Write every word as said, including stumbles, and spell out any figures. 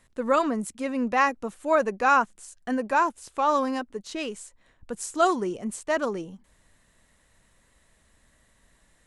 the Romans giving back before the Goths, and the Goths following up the chase, but slowly and steadily.